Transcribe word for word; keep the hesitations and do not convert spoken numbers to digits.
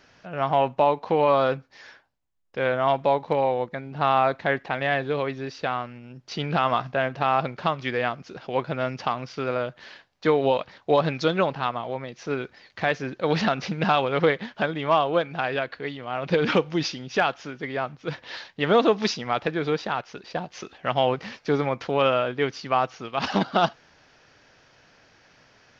然后包括对，然后包括我跟他开始谈恋爱之后，一直想亲他嘛，但是他很抗拒的样子。我可能尝试了，就我我很尊重他嘛，我每次开始我想亲他，我都会很礼貌的问他一下可以吗？然后他就说不行，下次这个样子，也没有说不行嘛，他就说下次下次，然后就这么拖了六七八次吧。